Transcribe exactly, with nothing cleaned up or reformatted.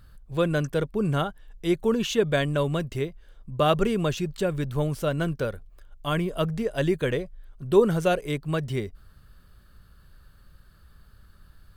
व नंतर पुन्हा एकोणीसशे ब्याण्णऊ मध्ये बाबरी मशीदच्या विध्वंसानंतर आणि अगदी अलीकडे दोन हजार एक मध्ये